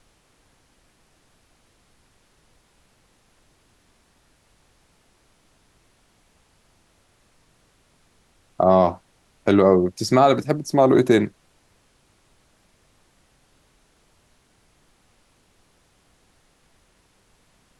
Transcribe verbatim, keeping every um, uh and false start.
اه، حلو قوي. بتسمع له، بتحب تسمع له ايه تاني؟